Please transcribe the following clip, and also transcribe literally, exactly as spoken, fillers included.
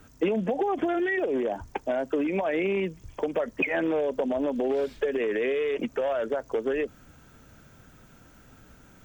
Y un poco después del mediodía. ¿verdad? Estuvimos ahí compartiendo, tomando un poco de tereré y todas esas cosas. Y